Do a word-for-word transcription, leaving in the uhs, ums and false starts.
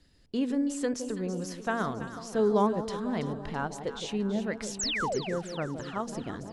Even since the ring was found, so long a time had passed that she never expected to hear from the house again.